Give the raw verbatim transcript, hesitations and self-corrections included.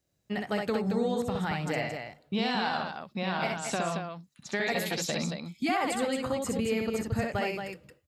like the, like the rules behind it. Yeah. Yeah. yeah. So, so it's very interesting. interesting. Yeah, it's really cool to be able to put like